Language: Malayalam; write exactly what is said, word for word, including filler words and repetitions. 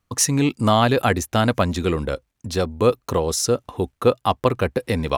ബോക്സിംഗിൽ നാല് അടിസ്ഥാന പഞ്ചുകളുണ്ട്, ജബ്, ക്രോസ്, ഹുക്ക്, അപ്പർകട്ട് എന്നിവ.